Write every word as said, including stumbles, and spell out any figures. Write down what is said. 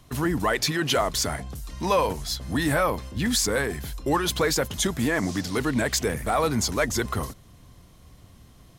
Right to your job site. Lowe's, we help, you save. Orders placed after two p.m. will be delivered next day. Valid in select zip code.